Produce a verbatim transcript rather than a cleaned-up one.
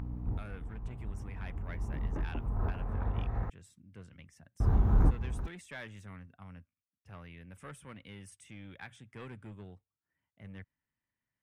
a ridiculously high price that is out of out of the league. Just doesn't make sense. So there's three strategies I want to I want to tell you, and the first one is to actually go to Google and their